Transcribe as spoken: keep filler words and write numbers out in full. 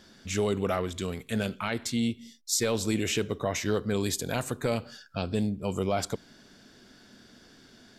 enjoyed what I was doing. And then I T, sales leadership across Europe, Middle East, and Africa. Uh, then over the last couple